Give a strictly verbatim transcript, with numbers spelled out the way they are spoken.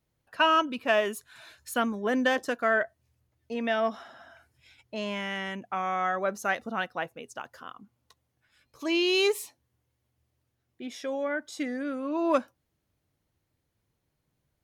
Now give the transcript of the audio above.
com because some Linda took our email, and our website, platonic life mates dot com. Please be sure to